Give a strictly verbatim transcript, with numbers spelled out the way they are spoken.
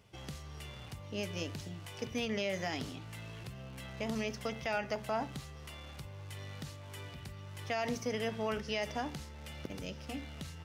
ये देखिए कितनी लेयर्स आई हैं। जब हमने इसको चार दफ़ा चार हिस्से करके फोल्ड किया था, ये देखें